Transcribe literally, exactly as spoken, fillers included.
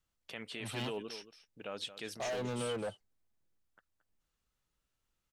Hem keyifli de olur. Birazcık gezmiş oluruz. Aynen öyle.